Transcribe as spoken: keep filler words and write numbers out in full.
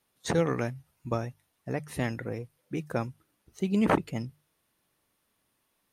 Children by Alexandre become significant.